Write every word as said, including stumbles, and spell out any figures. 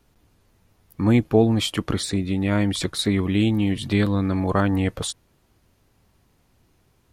Мы полностью присоединяемся к заявлению, сделанному ранее послом.